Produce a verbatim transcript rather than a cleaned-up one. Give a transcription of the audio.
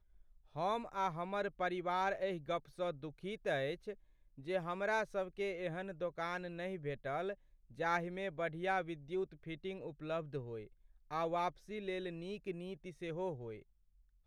हम आ हमर परिवार एहि गपसँ दुखित अछि जे हमरासभकेँ एहन दोकान नहि भेटल जाहिमे बढ़िया विद्युत फिटिंग उपलब्ध होय आ वापसी लेल नीक नीति सेहो होय।